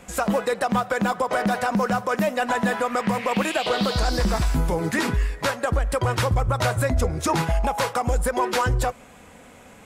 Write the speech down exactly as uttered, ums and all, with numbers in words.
Sabote tamapena kwa kweka tambula bonenya na nyendo megongwa bulida bwembo chanika Fungi, benda wete wenko baraka zenchum chum Na foka moze mo wancha